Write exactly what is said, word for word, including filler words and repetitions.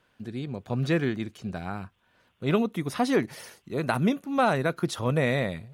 들이 뭐 범죄를 일으킨다. 뭐 이런 것도 있고 사실 난민뿐만 아니라 그 전에